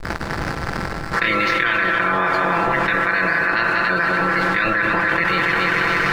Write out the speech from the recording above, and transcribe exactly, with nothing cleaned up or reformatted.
Se inició en el trabajo a muy temprana edad en la fundición de mortería.